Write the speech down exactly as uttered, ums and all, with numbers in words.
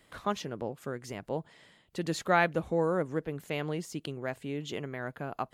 conscionable, for example, to describe the horror of ripping families seeking refuge in America up